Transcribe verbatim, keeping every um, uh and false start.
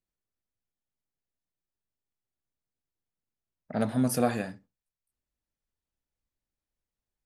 على محمد صلاح يعني.